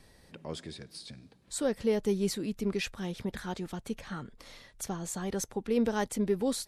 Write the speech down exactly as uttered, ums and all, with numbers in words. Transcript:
ausgesetzt sind. So erklärt der Jesuit im Gespräch mit Radio Vatikan. Zwar sei das Problem bereits im Bewusstsein